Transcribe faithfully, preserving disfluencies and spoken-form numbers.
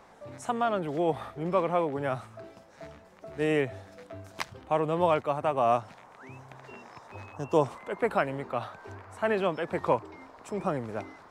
삼만 원 주고 민박을 하고 그냥 내일 바로 넘어갈까 하다가 또 백패커 아닙니까? 산이 좋은 백패커 충팡입니다.